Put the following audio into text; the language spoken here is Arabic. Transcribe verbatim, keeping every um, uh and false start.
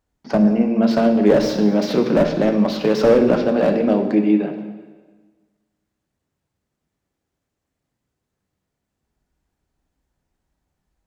فنانين مثلا اللي بيأس- بيمثلوا في الأفلام المصرية سواء الأفلام القديمة أو الجديدة.